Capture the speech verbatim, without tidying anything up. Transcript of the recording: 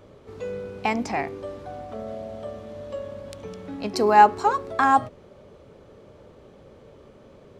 Enter. It will pop up